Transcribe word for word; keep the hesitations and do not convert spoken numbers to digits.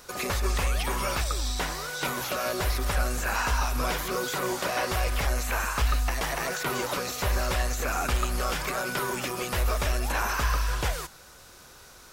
Looking so dangerous, you fly like Lufthansa. My flow so bad like cancer. Ask me a question, I'll answer. Me not Gambo, you me never Fanta.